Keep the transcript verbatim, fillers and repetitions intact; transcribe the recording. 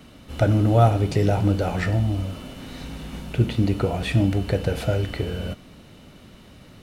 Panneau noir avec les larmes d'argent, toute une décoration, un beau catafalque.